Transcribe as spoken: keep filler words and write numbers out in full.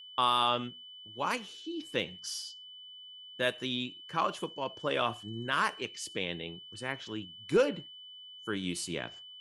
um, why he thinks that the college football playoff not expanding was actually good for U C F.